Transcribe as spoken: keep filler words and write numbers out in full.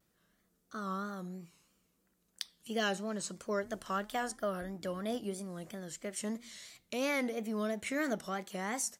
Um, if you guys want to support the podcast, go ahead and donate using the link in the description. And if you want to appear on the podcast,